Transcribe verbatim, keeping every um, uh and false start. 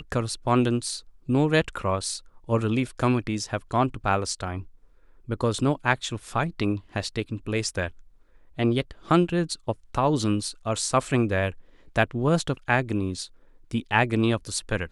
correspondence, no Red Cross or relief committees have gone to Palestine because no actual fighting has taken place there. And yet hundreds of thousands are suffering there that worst of agonies, the agony of the spirit.